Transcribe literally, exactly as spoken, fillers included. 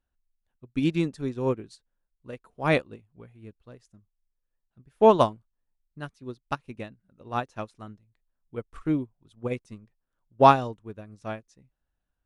Obedient to his orders, lay quietly where he had placed them, and before long Natty was back again at the lighthouse landing, where Prue was waiting, wild with anxiety.